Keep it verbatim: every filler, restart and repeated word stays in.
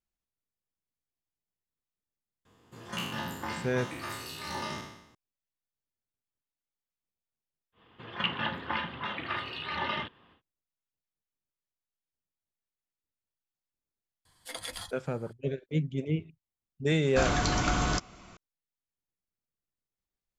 فات. دفع الراجل مية جنيه ليه يعني؟